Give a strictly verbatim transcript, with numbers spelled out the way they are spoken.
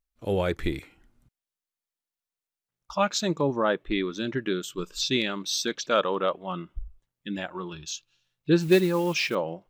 O I P. ClockSync over I P was introduced with C M six point oh point one in that release. This video will show